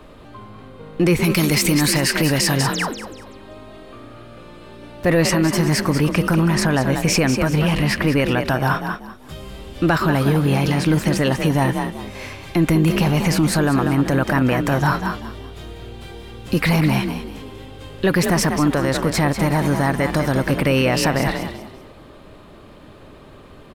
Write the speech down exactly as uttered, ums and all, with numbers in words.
Dicen que el destino se escribe solo. Pero esa noche descubrí que con una sola decisión podría reescribirlo todo. Bajo la lluvia y las luces de la ciudad, entendí que a veces un solo momento lo cambia todo. Y créeme, lo que estás a punto de escuchar te hará dudar de todo lo que creías saber.